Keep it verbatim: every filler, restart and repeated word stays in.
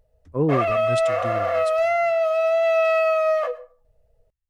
Oh, but Mister Doolittle is